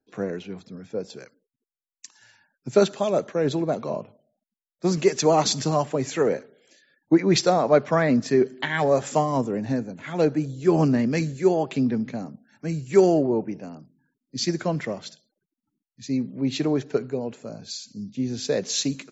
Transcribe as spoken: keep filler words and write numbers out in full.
prayer, as we often refer to it. The first part of that prayer is all about God. It doesn't get to us until halfway through it. We, we start by praying to our Father in heaven. Hallowed be your name. May your kingdom come. May your will be done. You see the contrast? You see, we should always put God first. And Jesus said, seek